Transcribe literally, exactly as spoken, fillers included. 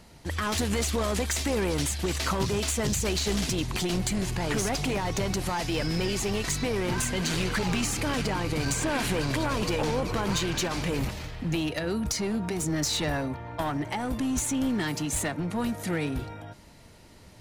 An out-of-this-world experience with Colgate Sensation Deep Clean Toothpaste. Correctly identify the amazing experience and you could be skydiving, surfing, gliding or bungee jumping. The O two Business Show on L B C ninety-seven point three.